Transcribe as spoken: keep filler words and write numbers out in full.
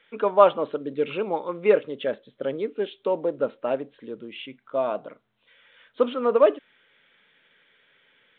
Только важно содержимое в верхней части страницы, чтобы доставить следующий кадр. Собственно, давайте